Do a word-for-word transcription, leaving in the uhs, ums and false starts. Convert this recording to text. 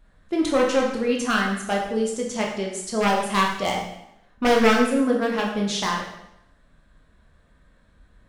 Been tortured three times by police detectives till I was half dead. My lungs and liver have been shattered.